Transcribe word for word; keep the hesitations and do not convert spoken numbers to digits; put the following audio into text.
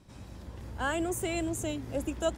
Ay, no sé, no sé. Es TikTok.